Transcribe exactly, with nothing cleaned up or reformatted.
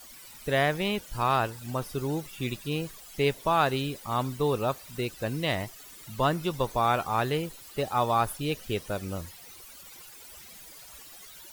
त्रैवै थाह्‌र मसरूफ शिड़कें ते भारी आमदोरफ्त दे कन्नै बंज-बपार आह्‌ले ते आवासीय खेतर न।